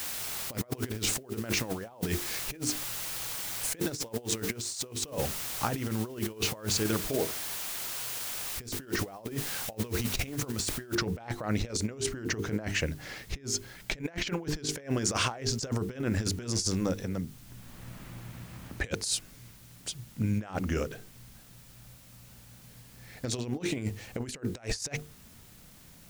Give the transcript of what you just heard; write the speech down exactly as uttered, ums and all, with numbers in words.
If I look at his four-dimensional reality, his fitness levels are just so-so. I'd even really go as far as say they're poor. His spirituality, although he came from a spiritual background, he has no spiritual connection. His connection with his family is the highest it's ever been, and his business is in the in the pits. It's not good. And so as I'm looking and we start dissecting